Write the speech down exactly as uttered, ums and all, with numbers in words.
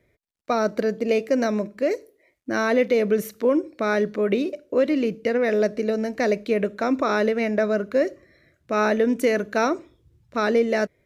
പാത്രത്തിലേക്ക് നമുക്ക് നാല് ടേബിൾ സ്പൂൺ പാൽപ്പൊടി ഒരു ലിറ്റർ വെള്ളത്തിലൊന്ന് കലക്കിയെടുക്കാം. പാല് വേണ്ടവർക്ക് പാലും ചേർക്കാം. പാലില്ലാത്ത